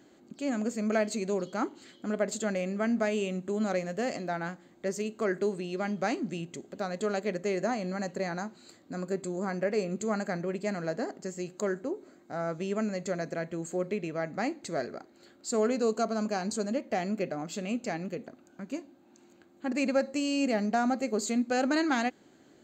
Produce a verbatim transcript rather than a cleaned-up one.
Okay, നമുക്ക് സിമ്പിളായിട്ട് ചെയ്ത് കൊടുക്കാം. നമ്മൾ പഠിച്ചിട്ടുണ്ട് N one by N two എന്ന് പറയുന്നത് എന്താണ്, it is equal to V one by V two. ഇപ്പോൾ തന്നിട്ടുള്ളതൊക്കെ എടുത്ത് എഴുതാം. എൻ വൺ എത്രയാണ്, നമുക്ക് ടു ഹൺഡ്രഡ്, എൻ ടു ആണ് കണ്ടുപിടിക്കാനുള്ളത്. It is equal to V one എന്നിട്ടുണ്ട് എത്ര, to forty divide by twelve. Solve ചെയ്ത് നോക്കുക. അപ്പോൾ നമുക്ക് ആൻസർ വന്നിട്ട് ടെൻ കിട്ടും. ഓപ്ഷൻ എ ടെൻ കിട്ടും. ഓക്കെ, അടുത്ത ഇരുപത്തി രണ്ടാമത്തെ ക്വസ്റ്റ്യൻ, പെർമനൻറ്റ് മാഗ്നറ്റ്